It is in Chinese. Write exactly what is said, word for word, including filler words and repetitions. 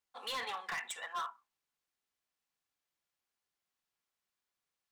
面那种感觉呢？